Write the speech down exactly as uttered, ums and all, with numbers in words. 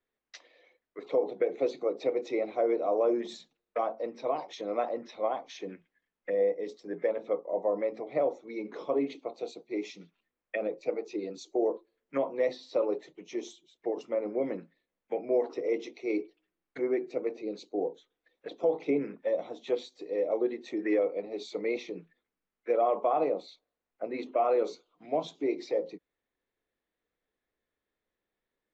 we've talked about physical activity and how it allows that interaction, and that interaction uh, is to the benefit of our mental health. We encourage participation in activity in sport, not necessarily to produce sportsmen and women, but more to educate through activity in sports. As Paul Kane uh, has just uh, alluded to there in his summation, there are barriers, and these barriers must be accepted.